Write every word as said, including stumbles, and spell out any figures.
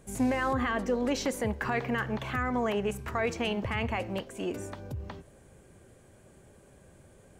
Smell how delicious and coconut and caramelly this protein pancake mix is.